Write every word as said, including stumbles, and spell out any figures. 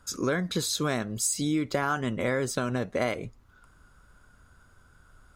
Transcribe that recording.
Learn to swim. See you down in Arizona Bay.